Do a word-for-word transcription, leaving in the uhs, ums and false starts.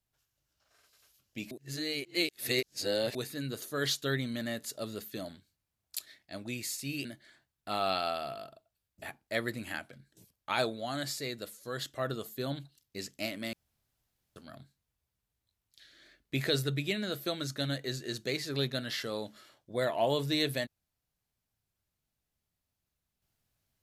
Because it, it fits uh, within the first thirty minutes of the film. And we see uh, everything happen. I want to say the first part of the film is Ant-Man in the room. Because the beginning of the film is gonna is, is basically gonna show where all of the events